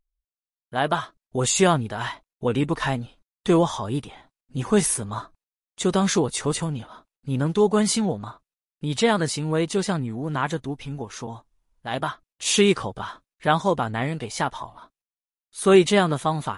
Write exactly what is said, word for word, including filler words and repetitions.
来吧，我需要你的爱，我离不开你，对我好一点。你会死吗？就当是我求求你了，你能多关心我吗？你这样的行为就像女巫拿着毒苹果说，来吧，吃一口吧，然后把男人给吓跑了。所以这样的方法